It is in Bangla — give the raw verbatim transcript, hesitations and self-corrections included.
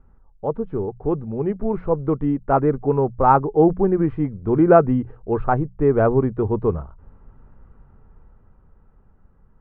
অথচ খোদ মণিপুর শব্দটি তাদের কোনো প্রাগ ঔপনিবেশিক দলিলাদি ও সাহিত্যে ব্যবহৃত হতো না।